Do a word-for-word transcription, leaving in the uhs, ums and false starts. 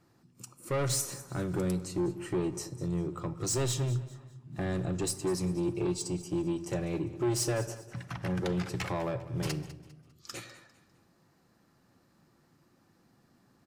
First, I'm going to create a new composition, and I'm just using the H D T V ten eighty preset. I'm going to call it main.